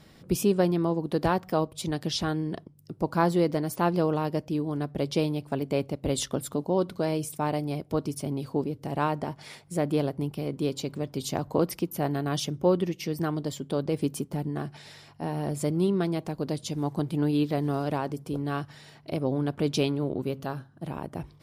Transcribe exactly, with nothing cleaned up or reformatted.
Potpisivanjem ovog dodatka općina Kršan pokazuje da nastavlja ulagati u unapređenje kvalitete predškolskog odgoja i stvaranje poticajnih uvjeta rada za djelatnike dječjeg vrtića Kockica na našem području. Znamo da su to deficitarna e, zanimanja, tako da ćemo kontinuirano raditi na evo, unapređenju uvjeta rada.